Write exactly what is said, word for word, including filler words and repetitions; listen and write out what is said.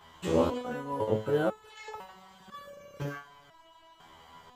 I will open it up.